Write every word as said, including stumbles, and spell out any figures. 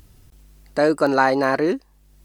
Từ còn lại nà rứ